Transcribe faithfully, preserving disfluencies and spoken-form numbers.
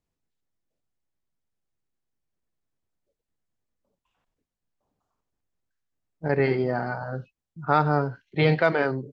अरे यार। हाँ हाँ, प्रियंका मैम।